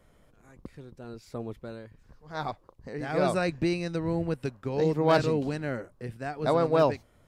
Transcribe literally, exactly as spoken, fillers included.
I could have done it so much better. Wow. There you that go. was like being in the room with the gold medal winner. If that was that went Olympic, well.